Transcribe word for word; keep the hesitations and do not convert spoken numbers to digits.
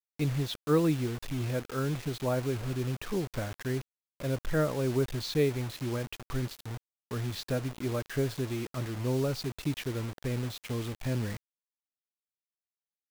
In his early youth he had earned his livelihood in a tool factory, and apparently with his savings he went to Princeton, where he studied electricity under no less a teacher than the famous Joseph Henry.